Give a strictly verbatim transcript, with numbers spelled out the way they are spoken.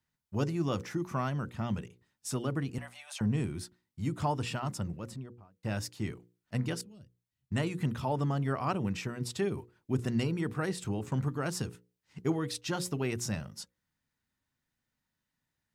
Whether you love true crime or comedy, celebrity interviews or news, you call the shots on what's in your podcast queue. And guess what? Now you can call them on your auto insurance too with the Name Your Price tool from Progressive. It works just the way it sounds.